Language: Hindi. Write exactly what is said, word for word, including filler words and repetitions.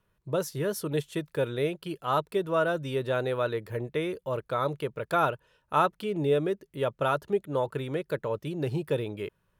बस यह सुनिश्चित कर लें कि आपके द्वारा दिए जाने वाले घंटे और काम के प्रकार आपकी नियमित या प्राथमिक नौकरी में कटौती नहीं करेंगे.